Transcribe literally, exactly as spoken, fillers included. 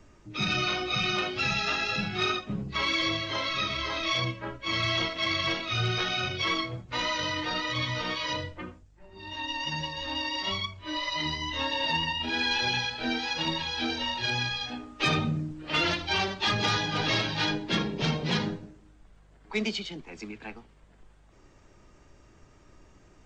quindici centesimi, prego.